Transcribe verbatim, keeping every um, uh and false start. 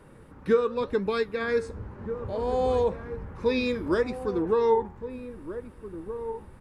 Good looking bike, guys. All clean, ready for the road. Clean, ready for the road.